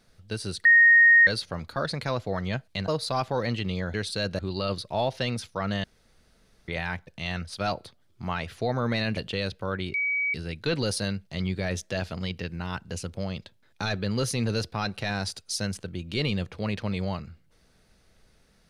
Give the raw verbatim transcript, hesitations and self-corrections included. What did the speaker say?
This is Chris from Carson, California, and a software engineer said that who loves all things front-end, React, and Svelte. My former manager at J S Party is a good listen, and you guys definitely did not disappoint. I've been listening to this podcast since the beginning of twenty twenty-one.